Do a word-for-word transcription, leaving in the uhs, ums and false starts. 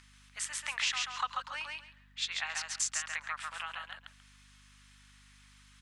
Is this thing shown publicly? She asked, stamping her foot on it.